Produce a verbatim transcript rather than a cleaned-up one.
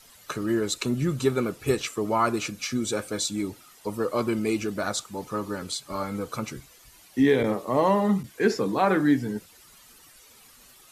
careers, can you give them a pitch for why they should choose F S U over other major basketball programs uh, in the country? Yeah, um, it's a lot of reasons.